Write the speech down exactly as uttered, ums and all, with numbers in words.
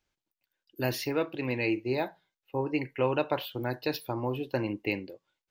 La seva primera idea fou d'incloure personatges famosos de Nintendo.